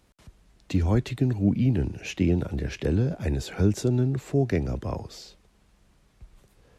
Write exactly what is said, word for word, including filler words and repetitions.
Die heutigen Ruinen stehen an der Stelle eines hölzernen Vorgängerbaus.